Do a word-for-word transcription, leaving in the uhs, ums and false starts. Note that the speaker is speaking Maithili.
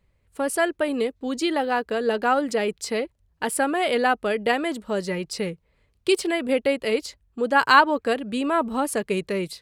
फसल पहिने पूँजी लगा कऽ लगाओल जाइत छै आ समय अयला पर डैमेज भऽ जाइत छै, किछु नहि भेटैत अछि मुदा आब ओकर बीमा भऽ सकैत अछि।